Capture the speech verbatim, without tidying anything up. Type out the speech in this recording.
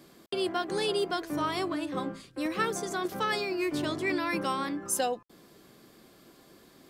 Ladybug, ladybug, fly away home. Your house is on fire, your children are gone. So